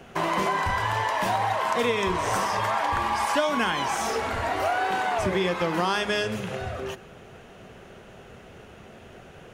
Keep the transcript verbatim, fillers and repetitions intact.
It is so nice to be at the Ryman